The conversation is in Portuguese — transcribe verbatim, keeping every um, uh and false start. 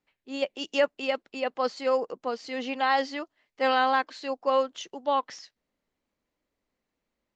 E, e, ia, ia, ia para o seu, para o seu ginásio, ter lá, lá com o seu coach o boxe.